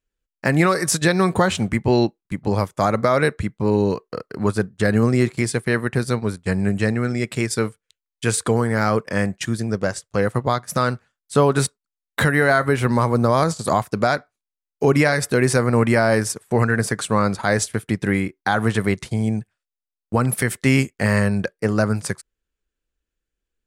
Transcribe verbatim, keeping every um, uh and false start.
And, you know, it's a genuine question. People people have thought about it. People, uh, was it genuinely a case of favoritism? Was it genu- genuinely a case of just going out and choosing the best player for Pakistan? So just career average from Mohammad Nawaz, just off the bat. O D Is, thirty-seven O D Is, four hundred six runs, highest fifty-three, average of eighteen, one fifty, and eleven six.